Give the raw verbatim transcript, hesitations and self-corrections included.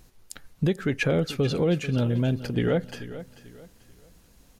Dick Richards was originally meant to direct.